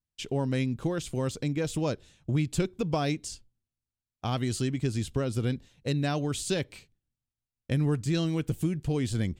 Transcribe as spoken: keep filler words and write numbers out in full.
or main course for us. And guess what? We took the bite, obviously, because he's president, and now we're sick. And we're dealing with the food poisoning.